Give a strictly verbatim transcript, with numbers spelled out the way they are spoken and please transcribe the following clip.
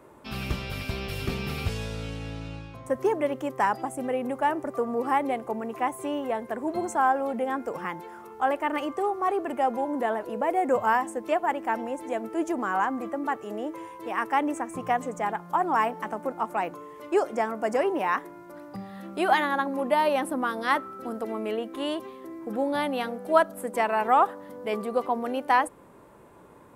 Setiap dari kita pasti merindukan pertumbuhan dan komunikasi yang terhubung selalu dengan Tuhan. Oleh karena itu, mari bergabung dalam ibadah doa setiap hari Kamis jam tujuh malam di tempat ini yang akan disaksikan secara online ataupun offline. Yuk, jangan lupa join ya. Yuk anak-anak muda yang semangat untuk memiliki hubungan yang kuat secara roh dan juga komunitas.